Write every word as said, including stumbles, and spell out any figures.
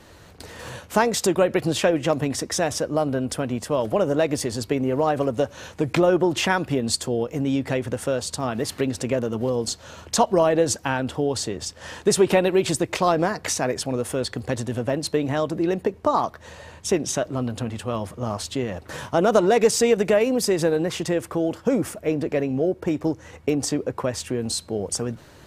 Thanks to Great Britain's show-jumping success at London twenty twelve, one of the legacies has been the arrival of the, the Global Champions Tour in the U K for the first time. This brings together the world's top riders and horses. This weekend it reaches the climax, and it's one of the first competitive events being held at the Olympic Park since at London twenty twelve last year. Another legacy of the Games is an initiative called Hoof, aimed at getting more people into equestrian sport. So with